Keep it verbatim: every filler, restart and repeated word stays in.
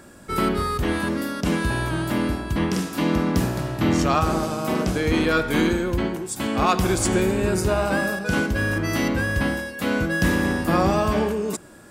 Já dei adeus à tristeza,